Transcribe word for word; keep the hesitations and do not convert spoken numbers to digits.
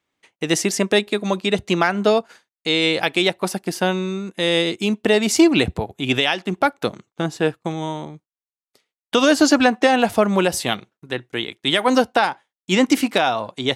Es decir, siempre hay que como que ir estimando eh, aquellas cosas que son eh, imprevisibles po, y de alto impacto. Entonces, como... todo eso se plantea en la formulación del proyecto. Y ya cuando está identificado y ya